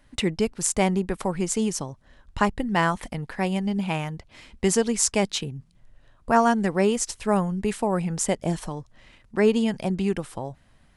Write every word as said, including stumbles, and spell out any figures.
Dick was standing before his easel, pipe in mouth and crayon in hand, busily sketching, while on the raised throne before him sat Ethel, radiant and beautiful.